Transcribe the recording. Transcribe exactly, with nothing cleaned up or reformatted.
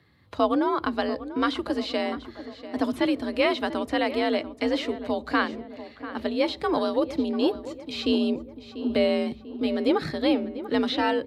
פורנו, אבל משהו כזה שאתה רוצה להתרגש ואתה רוצה להגיע לאיזשהו פורקן. אבל יש גם עוררות מינית שהיא במימדים אחרים. למשל,